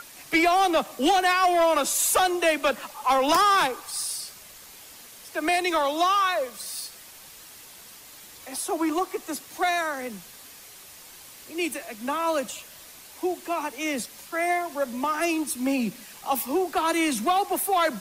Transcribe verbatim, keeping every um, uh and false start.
beyond the one hour on a Sunday, but our lives. It's demanding our lives. And so we look at this prayer and we need to acknowledge who God is. Prayer reminds me of who God is. Well before I